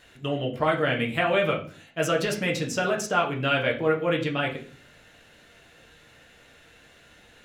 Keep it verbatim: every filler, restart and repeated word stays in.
normal programming. However, as I just mentioned, so let's start with Novak. What, what did you make it?